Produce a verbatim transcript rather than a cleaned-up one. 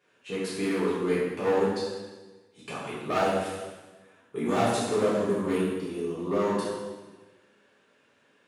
Shakespeare was a great poet. He copied life, but you have to put up with a great deal a lot.